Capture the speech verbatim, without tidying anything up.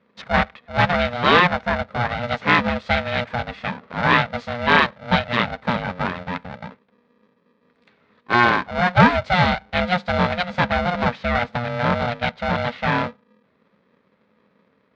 script, whether you're live or pre-recording, just have them say the intro of the show. Alright? This is not late night with Cody O'Brien back in the day. Uh, we're going to, in just a moment, get this up a little more serious than we normally get to on the show.